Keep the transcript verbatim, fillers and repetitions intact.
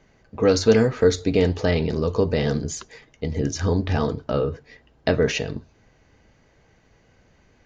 Grosvenor first began playing in local bands in his home town of Evesham.